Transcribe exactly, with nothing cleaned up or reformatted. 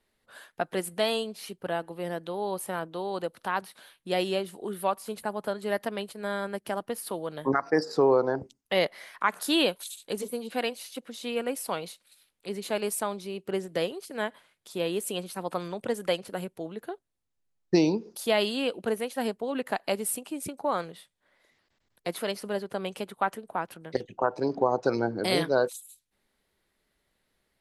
Para presidente, para governador, senador, deputados. E aí as- os votos a gente tá votando diretamente na, naquela pessoa, né? Na pessoa, né? É, aqui existem diferentes tipos de eleições. Existe a eleição de presidente, né? Que aí, sim, a gente tá votando no presidente da República. Sim. Que aí, o presidente da República é de cinco em cinco anos. É diferente do Brasil também, que é de quatro em quatro, né? É de quatro em quatro, né? É É. verdade.